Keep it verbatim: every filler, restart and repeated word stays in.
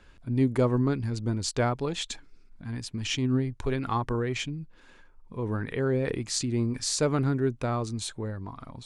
A new government has been established and its machinery put in operation over an area exceeding seven hundred thousand square miles.